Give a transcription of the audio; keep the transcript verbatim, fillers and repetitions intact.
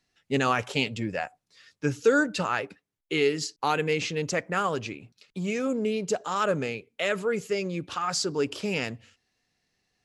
You know, I can't do that. The third type is automation and technology. You need to automate everything you possibly can.